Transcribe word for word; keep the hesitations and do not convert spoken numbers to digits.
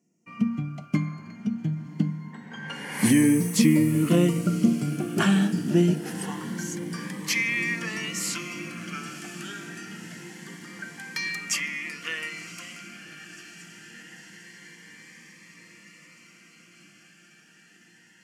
Dieu tuerait avec force. Tuer souverain. Tuerait.